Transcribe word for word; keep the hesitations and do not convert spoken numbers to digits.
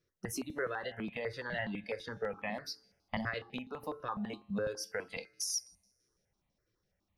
The city provided recreational and educational programs and hired people for public works projects.